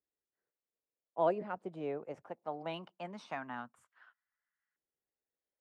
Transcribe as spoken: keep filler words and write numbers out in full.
All you have to do is click the link in the show notes